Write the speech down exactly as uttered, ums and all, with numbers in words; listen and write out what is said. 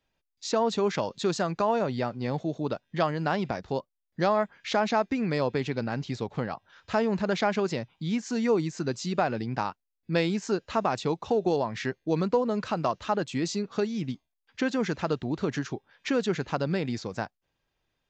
削球手就像膏药一样黏糊糊的，让人难以摆脱。然而，莎莎并没有被这个难题所困扰，她用她的杀手锏一次又一次地击败了琳达。每一次她把球扣过网时，我们都能看到她的决心和毅力，这就是她的独特之处，这就是她的魅力所在。